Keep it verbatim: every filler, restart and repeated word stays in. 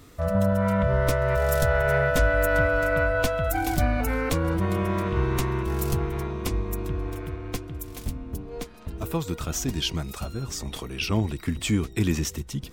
À force de tracer des chemins de traverse entre les genres, les cultures et les esthétiques,